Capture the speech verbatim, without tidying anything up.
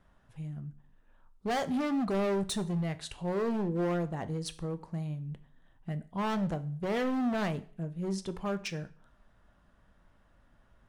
him. Let him go to the next holy war that is proclaimed, and on the very night of his departure,